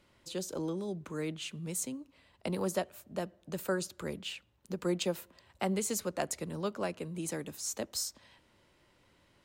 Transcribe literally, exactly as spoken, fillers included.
It's just a little bridge missing, and it was that that the first bridge, the bridge of, and this is what that's going to look like, and these are the steps.